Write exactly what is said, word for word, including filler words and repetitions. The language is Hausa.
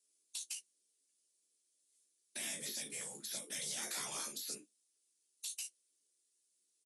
Na bisa biyu sau ɗari ya kawo hamsin.